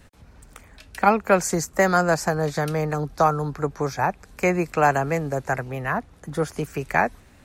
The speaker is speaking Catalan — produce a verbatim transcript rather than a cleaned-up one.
Cal que el sistema de sanejament autònom proposat quedi clarament determinat, justificat